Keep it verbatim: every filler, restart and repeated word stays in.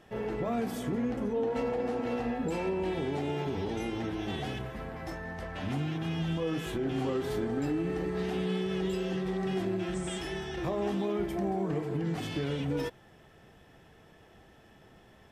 My sweet Lord, mercy, mercy me. How much more abuse can this